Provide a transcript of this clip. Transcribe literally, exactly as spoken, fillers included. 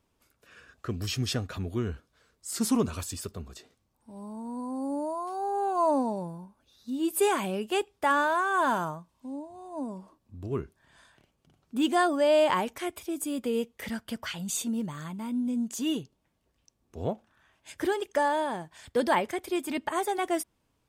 그 무시무시한 감옥을 스스로 나갈 수 있었던 거지. 오, 이제 알겠다. 오. 뭘? 네가 왜 알카트레즈에 대해 그렇게 관심이 많았는지. 뭐? 그러니까 너도 알카트레즈를 빠져나갈 수